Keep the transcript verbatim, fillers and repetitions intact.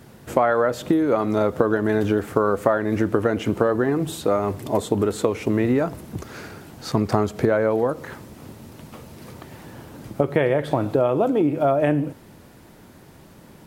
Fire Rescue. I'm the program manager for fire and injury prevention programs, uh, also a bit of social media, sometimes P I O work. Okay, excellent. Uh, let me, uh, and